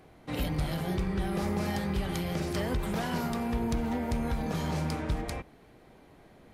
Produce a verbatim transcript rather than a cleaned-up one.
You never know when you'll hit the ground.